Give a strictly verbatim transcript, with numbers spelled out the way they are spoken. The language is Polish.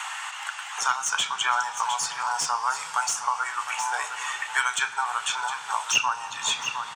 Zaleca się udzielanie pomocy finansowej, państwowej lub innej wielodzietnym rodzinom na utrzymanie dzieci.